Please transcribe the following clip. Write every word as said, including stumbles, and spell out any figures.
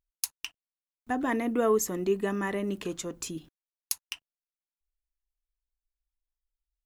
Baba ne dwa uso ndiga mare nikech otii.